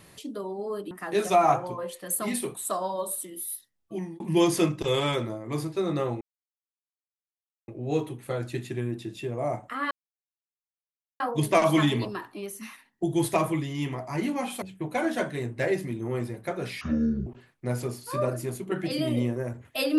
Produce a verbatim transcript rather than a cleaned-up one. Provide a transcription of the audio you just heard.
Investidores, casa de Exato. apostas, são Isso, sócios. o Luan Santana. Luan Santana não. O outro que faz tia tia tia tia lá. Ah, o Gustavo Gustavo Lima. Lima, isso. O Gustavo Lima. Aí eu acho que o cara já ganha dez milhões em cada show nessas cidadezinhas super Ele, pequenininhas, né? ele